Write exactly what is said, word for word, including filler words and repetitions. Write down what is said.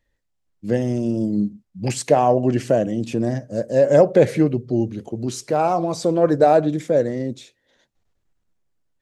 vem buscar algo diferente, né? É, é, é o perfil do público, buscar uma sonoridade diferente.